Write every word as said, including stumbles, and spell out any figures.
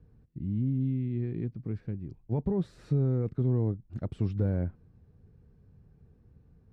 И это происходило. Вопрос, от которого, обсуждая